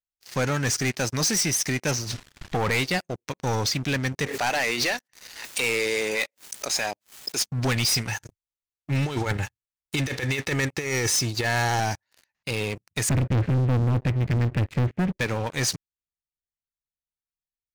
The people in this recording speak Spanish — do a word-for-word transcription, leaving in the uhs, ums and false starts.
fueron escritas, no sé si escritas por ella o, o simplemente para ella. Eh, o sea, es buenísima, muy buena. Independientemente si ya eh, está representando no técnicamente a Chester, pero es